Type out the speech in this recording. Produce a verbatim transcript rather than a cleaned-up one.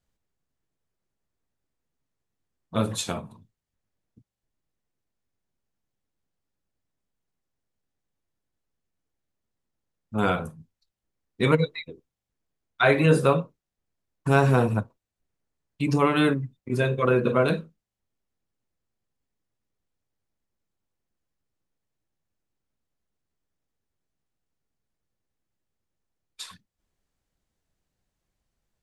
अच्छा। হ্যাঁ, এবারে আইডিয়াস দাও। হ্যাঁ হ্যাঁ হ্যাঁ, কি ধরনের ডিজাইন করা যেতে পারে?